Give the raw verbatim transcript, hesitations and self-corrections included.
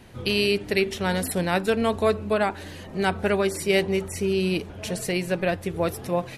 I tri člana su nadzornog odbora. Na prvoj sjednici će se izabrati vodstvo